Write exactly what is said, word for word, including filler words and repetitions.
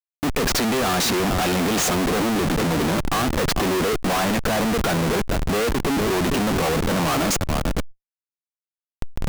ടെക്സ്റ്റിന്റെ ആശയം അല്ലെങ്കിൽ സംഗ്രഹം ലഭിക്കുന്നതിന് ആ ടെക്സ്റ്റിലൂടെ വായനക്കാരന്റെ കണ്ണുകൾ വേഗത്തിൽ ഓടിക്കുന്ന പ്രവർത്തനമാണ് സമാധാനം.